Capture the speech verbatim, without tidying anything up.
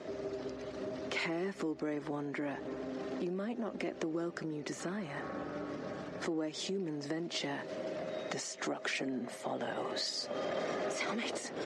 Careful, brave wanderer. You might not get the welcome you desire. For where humans venture, destruction follows. Damn it!